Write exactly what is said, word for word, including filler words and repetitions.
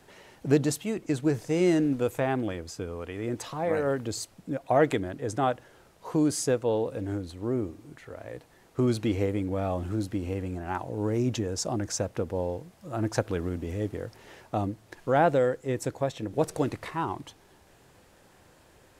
The dispute is within the family of civility. The entire right. dis argument is not who's civil and who's rude, right? Who's behaving well and who's behaving in an outrageous, unacceptable, unacceptably rude behavior. Um, rather, it's a question of what's going to count